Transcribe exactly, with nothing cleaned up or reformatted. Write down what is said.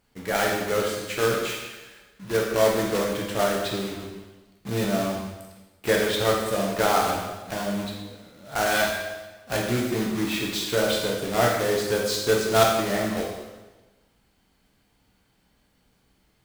a guy who goes to church, they're probably going to try to, you know, get us hooked on God. And I, I do think we should stress that in our case, that's, that's not the angle.